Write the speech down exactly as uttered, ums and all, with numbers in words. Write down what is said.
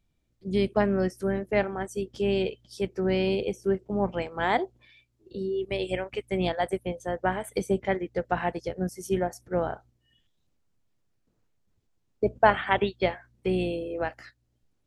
Yo cuando estuve enferma, así que, que tuve, estuve como re mal y me dijeron que tenía las defensas bajas, ese caldito de pajarilla, no sé si lo has probado. De pajarilla de vaca.